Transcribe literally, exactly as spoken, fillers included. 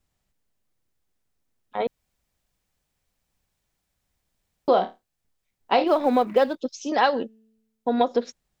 ايوه، ايوه، هما بجد تفصين قوي. هما تفصين